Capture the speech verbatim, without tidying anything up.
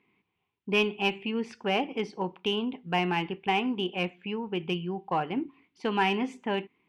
Then F U square is obtained by multiplying the F U with the U column. So minus thirty